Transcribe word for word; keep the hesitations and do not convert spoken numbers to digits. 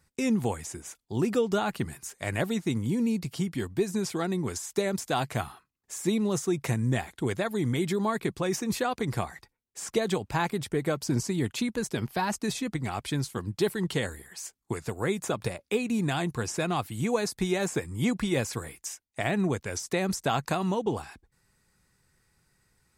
Invoices, legal documents, and everything you need to keep your business running with Stamps dot com. Seamlessly connect with every major marketplace and shopping cart. Schedule package pickups and see your cheapest and fastest shipping options from different carriers, with rates up to eighty-nine percent off U S P S and U P S rates. And with the Stamps dot com mobile app.